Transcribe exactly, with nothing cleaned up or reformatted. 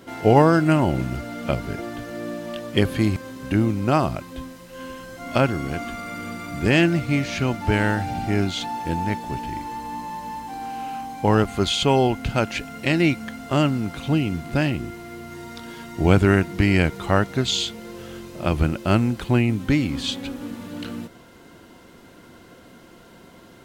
or known of it. If he do not utter it, then he shall bear his iniquity. Or if a soul touch any unclean thing, whether it be a carcass of an unclean beast,